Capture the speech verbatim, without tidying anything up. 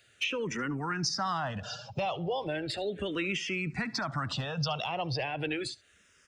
Children were inside. That woman told police she picked up her kids on Adams Avenue